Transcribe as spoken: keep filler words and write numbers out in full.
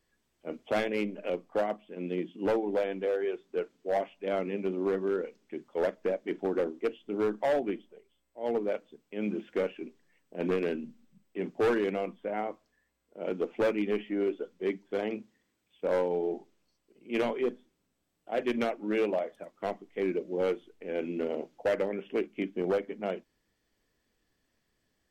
uh, planting of crops in these lowland areas that wash down into the river uh, to collect that before it ever gets to the river. All these things, all of that's in discussion. And then in Emporia on south, uh, the flooding issue is a big thing. So, you know, it's, I did not realize how complicated it was, and uh, quite honestly, it keeps me awake at night.